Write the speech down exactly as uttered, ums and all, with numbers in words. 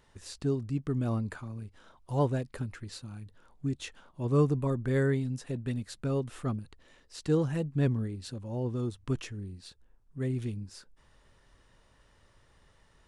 with still deeper melancholy, all that countryside, which, although the barbarians had been expelled from it, still had memories of all those butcheries, ravings,